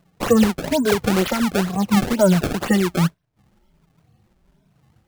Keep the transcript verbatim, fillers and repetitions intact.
sur les troubles que les femmes peuvent rencontrer dans leur sexualité.